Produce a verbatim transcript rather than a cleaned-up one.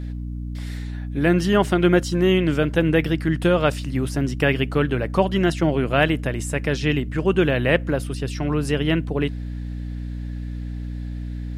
Lundi, en fin de matinée, une vingtaine d'agriculteurs affiliés au syndicat agricole de la coordination rurale est allé saccager les bureaux de la L E P, l'association lozérienne pour les